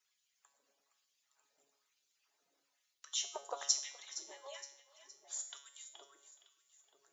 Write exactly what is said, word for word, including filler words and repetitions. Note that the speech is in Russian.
Почему, как тебе признание?